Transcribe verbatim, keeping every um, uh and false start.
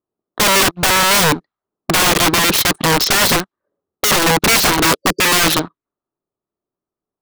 En l'adveniment de la Revolució Francesa era un empresari i palesa.